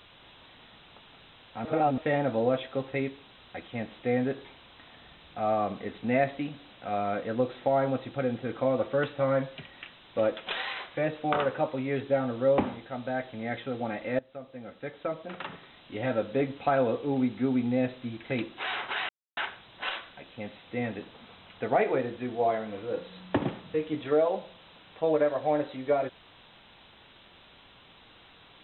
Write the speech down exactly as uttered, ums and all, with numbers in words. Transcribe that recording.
I'm not a fan of electrical tape. I can't stand it. Um, it's nasty. Uh, it looks fine once you put it into the car the first time, but fast forward a couple years down the road, when you come back and you actually want to add something or fix something, you have a big pile of ooey gooey nasty tape. I can't stand it. The right way to do wiring is this. Take your drill, pull whatever harness you got